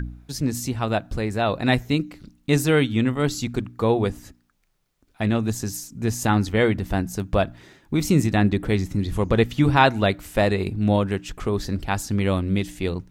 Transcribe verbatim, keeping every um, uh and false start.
Interesting to see how that plays out. And I think, is there a universe you could go with? I know this is this sounds very defensive, but we've seen Zidane do crazy things before. But if you had like Fede, Modric, Kroos, and Casemiro in midfield,